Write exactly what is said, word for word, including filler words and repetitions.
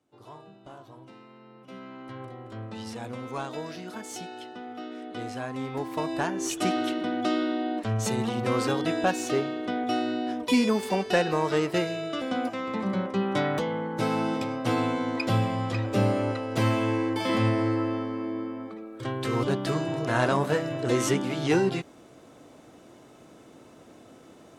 Grands-parents. Puis allons voir au Jurassique les animaux fantastiques, ces dinosaures du passé qui nous font tellement rêver. Tourne, tourne à l'envers les aiguilles du